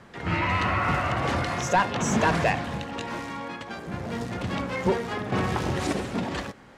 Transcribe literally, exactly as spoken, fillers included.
Stop, stop that.